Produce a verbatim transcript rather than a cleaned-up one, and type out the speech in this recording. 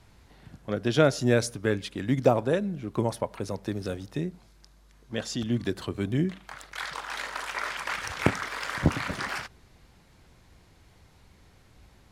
On a déjà un cinéaste belge qui est Luc Dardenne. Je commence par présenter mes invités. Merci Luc d'être venu.